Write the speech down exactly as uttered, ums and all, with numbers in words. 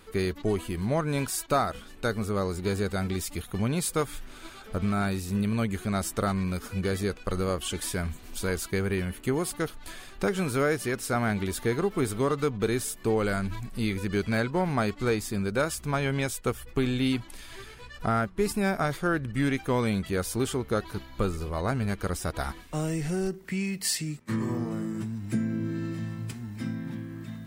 эпохи Morning Star, так называлась газета английских коммунистов, одна из немногих иностранных газет, продававшихся в советское время в киосках. Также называется эта самая английская группа из города Бристоля. Их дебютный альбом «My Place in the Dust», «Мое место в пыли». А песня «I heard beauty calling», я слышал, как позвала меня красота. I heard beauty calling.